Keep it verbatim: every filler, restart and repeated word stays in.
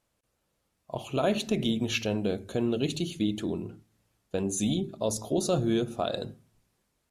Auch leichte Gegenstände können richtig wehtun, wenn sie aus großer Höhe fallen.